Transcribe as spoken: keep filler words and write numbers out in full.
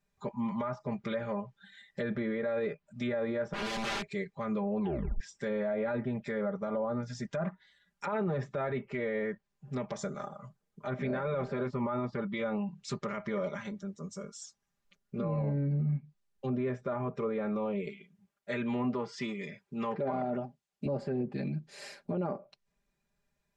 co- más complejo el vivir a di- día a día sabiendo de que cuando uno, este, hay alguien que de verdad lo va a necesitar, a no estar y que no pase nada. Al final los seres humanos se olvidan súper rápido de la gente, entonces no, Mm, un día estás, otro día no, y el mundo sigue, no para. claro, no se detiene. Bueno,